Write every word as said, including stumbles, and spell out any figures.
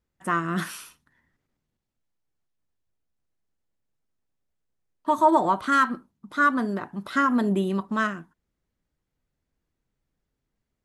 จ้าเพราะเขาบอกว่าภาพภาพมันแบบภาพมันดีมาก